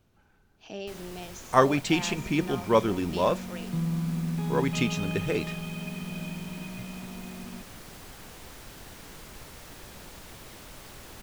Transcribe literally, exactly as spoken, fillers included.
Are we teaching people brotherly love, or are we teaching them to hate?